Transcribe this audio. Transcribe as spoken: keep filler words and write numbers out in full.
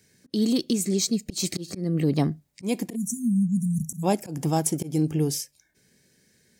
или излишне впечатлительным людям. Некоторые темы мы будем трактовать как двадцать один плюс.